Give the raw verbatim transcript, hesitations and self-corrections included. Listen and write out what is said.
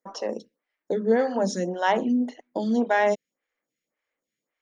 The room was enlightened only by